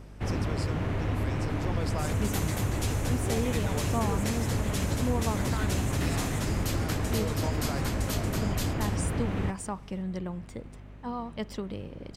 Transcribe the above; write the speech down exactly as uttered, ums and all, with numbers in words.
十一點過små varor. Där stora saker under lång tid. Ja. Jag tror det är